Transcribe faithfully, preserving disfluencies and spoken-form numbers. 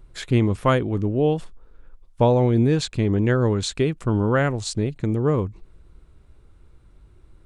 came a fight with a wolf. Following this came a narrow escape from a rattlesnake in the road.